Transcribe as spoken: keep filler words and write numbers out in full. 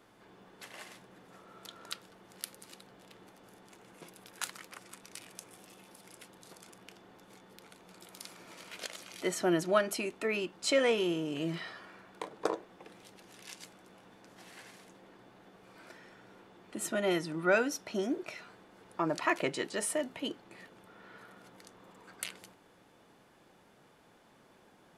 This one is one, two, three, chili. This one is rose pink. On the package it just said pink.